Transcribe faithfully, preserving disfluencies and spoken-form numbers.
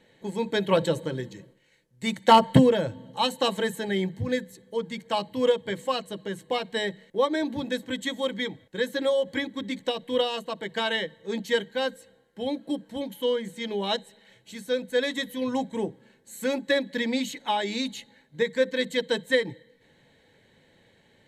cuvânt pentru această lege. Dictatură. Asta vreți să ne impuneți? O dictatură pe față, pe spate? Oameni buni, despre ce vorbim? Trebuie să ne oprim cu dictatura asta pe care încercați punct cu punct să o insinuați și să înțelegeți un lucru. Suntem trimiși aici de către cetățeni.